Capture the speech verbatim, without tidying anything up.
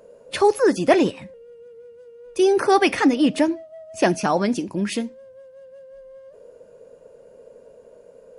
抽自己的脸。丁科被看得一怔，向乔文景躬身。